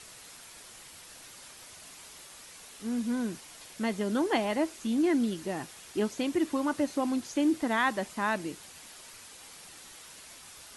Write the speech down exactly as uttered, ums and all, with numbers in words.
Uhum. Mas eu não era assim, amiga. Eu sempre fui uma pessoa muito centrada, sabe?